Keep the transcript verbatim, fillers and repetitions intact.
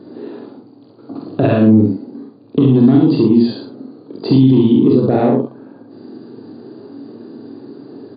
Um, in the nineties, T V is about